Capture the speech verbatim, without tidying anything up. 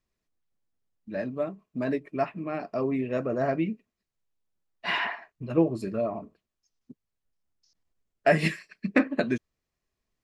العلبة ملك لحمة أوي غابة ذهبي. ده لغز ده يا عم. أيوه